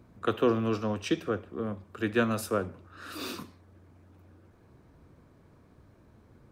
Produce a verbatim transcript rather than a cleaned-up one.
которые нужно учитывать, придя на свадьбу.